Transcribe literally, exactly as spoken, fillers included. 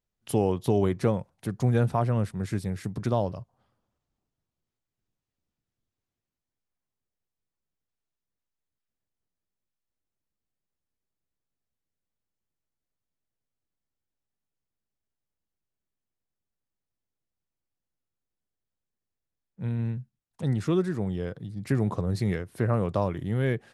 做作为证，就中间发生了什么事情是不知道的。嗯，那你说的这种也这种可能性也非常有道理，因为